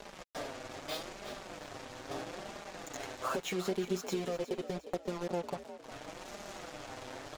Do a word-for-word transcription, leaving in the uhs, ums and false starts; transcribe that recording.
Хочу зарегистрировать ребят по уроку.